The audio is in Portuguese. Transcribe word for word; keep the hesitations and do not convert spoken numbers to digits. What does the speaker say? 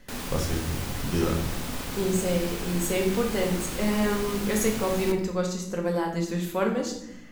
de lá. Isso é, isso é importante. Um, eu sei que obviamente tu gostas de trabalhar das duas formas,